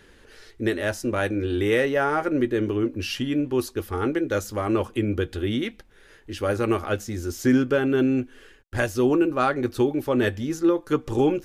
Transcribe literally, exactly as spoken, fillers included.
in den ersten beiden Lehrjahren mit dem berühmten Schienenbus gefahren bin. Das war noch in Betrieb. Ich weiß auch noch, als diese silbernen Personenwagen gezogen von der Diesellok gebrummt